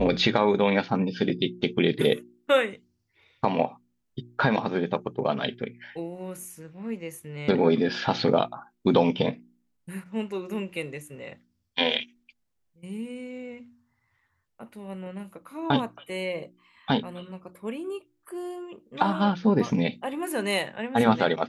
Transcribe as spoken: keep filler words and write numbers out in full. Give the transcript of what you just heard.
違ううどん屋さんに連れて行ってくれて、しはい。かも、一回も外れたことがないという。おー、すごいですね。すごいです。さすが、うどん県。本当うどん県ですね。ええ、ええ、あと、あの、なんか、香はい、川って、はい。あの、なんか、鶏肉の、ああ、そうですあ、ね。ありますよね。ありまあります、あすよね。りま